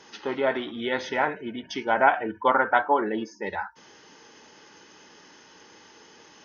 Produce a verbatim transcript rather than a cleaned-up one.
Historiari ihesean iritsi gara Elkorretako leizera.